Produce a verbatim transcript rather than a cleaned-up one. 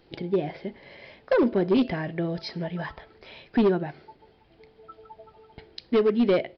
tre D S, con un po' di ritardo ci sono arrivata. Quindi vabbè, devo dire